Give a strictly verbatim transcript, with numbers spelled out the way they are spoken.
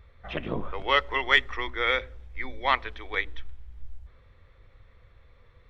To do. The work will wait, Kruger. You wanted to wait.